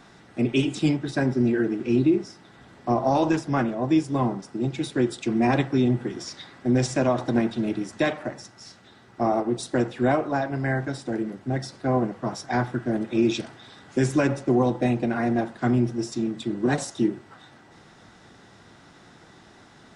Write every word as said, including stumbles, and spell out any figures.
and eighteen percent in the early eighties. Uh, all this money, all these loans, the interest rates dramatically increased, and this set off the nineteen eighties debt crisis, uh, which spread throughout Latin America, starting with Mexico and across Africa and Asia. This led to the World Bank and I M F coming to the scene to rescue